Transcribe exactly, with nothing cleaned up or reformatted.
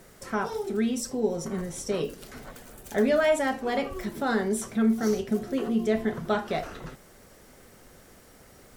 top three schools in the state. I realize athletic funds come from a completely different bucket.